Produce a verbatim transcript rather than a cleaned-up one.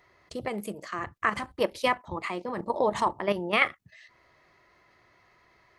ที่เป็นสินค้า อ่า ถ้าเปรียบเทียบของไทยก็เหมือนพวก โอท็อป อะไรอย่างเงี้ย